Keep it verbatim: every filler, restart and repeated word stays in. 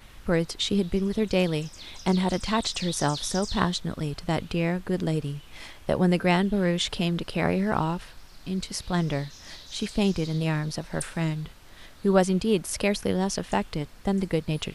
Words she had been with her daily, and had attached herself so passionately to that dear, good lady, that when the grand barouche came to carry her off into splendor, she fainted in the arms of her friend, who was indeed scarcely less affected than the good-natured